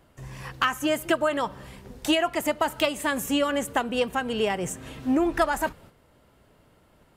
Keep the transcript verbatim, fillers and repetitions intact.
Así es que, bueno, quiero que sepas que hay sanciones también familiares. Nunca vas a